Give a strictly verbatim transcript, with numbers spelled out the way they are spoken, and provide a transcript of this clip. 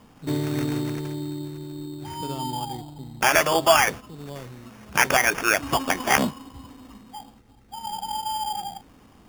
السلام عليكم. أنا دوباي. I gotta see a fucking thing.